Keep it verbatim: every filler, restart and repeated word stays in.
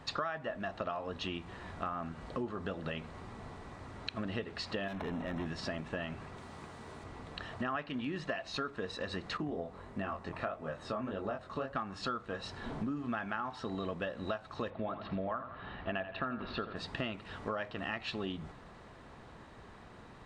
describe that methodology, um, overbuilding. I'm going to hit extend and, and do the same thing. Now I can use that surface as a tool now to cut with. So I'm going to left click on the surface, move my mouse a little bit, and left click once more, and I've turned the surface pink, where I can actually